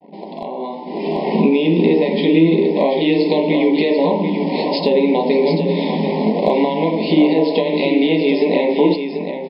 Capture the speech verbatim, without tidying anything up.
Uh, Neil is actually, uh, he has gone to U K now, studying Nottingham. Uh, Manav, he has joined N D A, he is in Air Force.